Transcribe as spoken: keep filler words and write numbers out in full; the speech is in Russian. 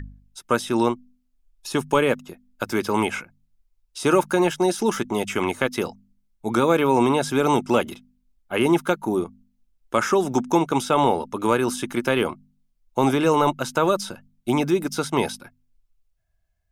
— спросил он. «Все в порядке», — ответил Миша. Серов, конечно, и слушать ни о чем не хотел. Уговаривал меня свернуть лагерь. А я ни в какую. Пошел в губком комсомола, поговорил с секретарем. Он велел нам оставаться и не двигаться с места.